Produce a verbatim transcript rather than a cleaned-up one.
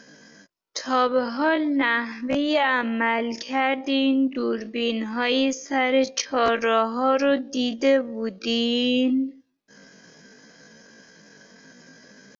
تا به حال نحوه عملکرد این دوربین‌های سر چهارراه‌ها رو دیده بودین؟